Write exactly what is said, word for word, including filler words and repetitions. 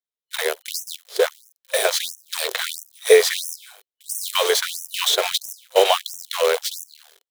Ja, ja eihän se eikä, ei se olisi semmoista oman toivosta.